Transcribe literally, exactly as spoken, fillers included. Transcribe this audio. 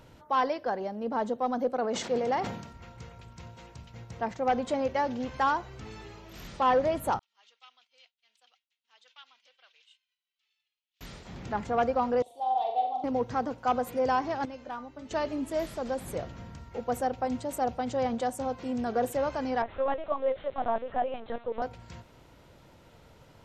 पालेकर यांनी भाजपमध्ये प्रवेश केलेला आहे। राष्ट्रवादीच्या नेत्या गीता पाळरेचा भाजपमध्ये यांचा भाजपमध्ये प्रवेश। राष्ट्रवादी काँग्रेसला रायगडमध्ये मोठा धक्का बसलेला आहे। अनेक ग्रामपंचायतींचे सदस्य, उपसरपंच, सरपंच यांच्यासह तीन नगरसेवक आणि राष्ट्रवादी काँग्रेसचे पदाधिकारी यांच्यासोबत